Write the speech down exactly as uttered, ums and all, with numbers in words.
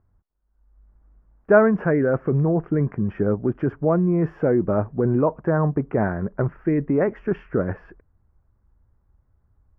Darren Taylor from North Lincolnshire was just one year sober when lockdown began and feared the extra stress